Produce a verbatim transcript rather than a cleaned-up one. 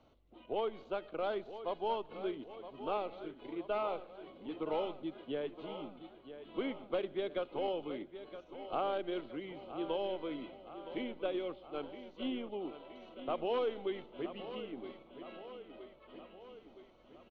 Бой за край свободный в наших рядах не дрогнет ни один. Вы к борьбе готовы, знамя жизни новой. Ты даешь нам силу, с тобой мы победим.